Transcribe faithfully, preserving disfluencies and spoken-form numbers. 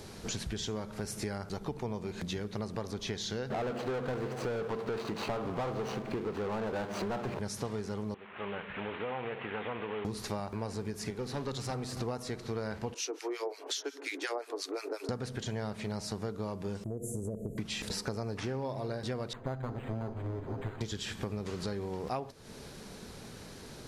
Przyspieszyła kwestia zakupu nowych dzieł, to nas bardzo cieszy. Ale przy tej okazji chcę podkreślić fakt bardzo szybkiego działania, reakcji natychmiastowej zarówno ze strony muzeum, jak i zarządu województwa mazowieckiego. Są to czasami sytuacje, które potrzebują szybkich działań pod względem zabezpieczenia finansowego, aby móc zakupić wskazane dzieło, ale działać tak, aby to uczestniczyć w pewnego rodzaju aukcji.